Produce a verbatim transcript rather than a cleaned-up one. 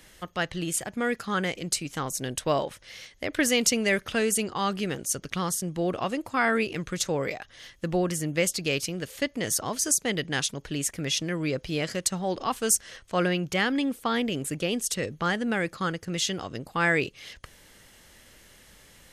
by police at Marikana in two thousand twelve. They're presenting their closing arguments at the Claassen Board of Inquiry in Pretoria. The board is investigating the fitness of suspended National Police Commissioner Riah Phiyega to hold office following damning findings against her by the Marikana Commission of Inquiry.